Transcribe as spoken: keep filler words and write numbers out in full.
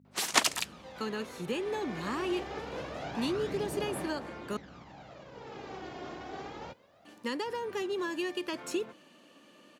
この秘伝のマー油、ニンニクのスライスをなな段階にも揚げ分けたチップ